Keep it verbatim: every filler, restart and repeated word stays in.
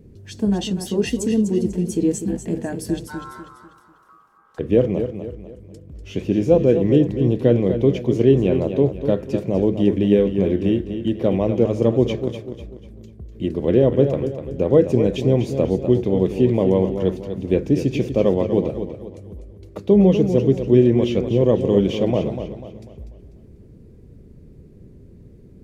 что нашим слушателям будет интересно это обсудить. Верно. Шахерезада имеет уникальную точку зрения на то, как технологии влияют на людей и команды разработчиков. И говоря об этом, давайте начнем с того культового фильма Warcraft две тысячи второго года. Кто может забыть Уильяма Шатнера в роли шамана?